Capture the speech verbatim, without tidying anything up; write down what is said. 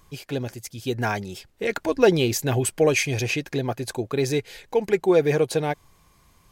klimatických jednáních. Jak podle něj snahu společně řešit klimatickou krizi komplikuje vyhrocená